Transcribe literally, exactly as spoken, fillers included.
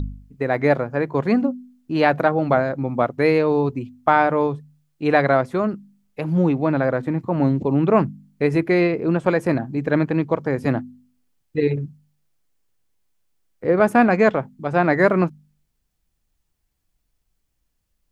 de la guerra, sale corriendo y atrás bomba- bombardeos, disparos, y la grabación es muy buena, la grabación es como en- con un dron, es decir, que es una sola escena, literalmente no hay corte de escena. Eh, es basada en la guerra, basada en la guerra, no,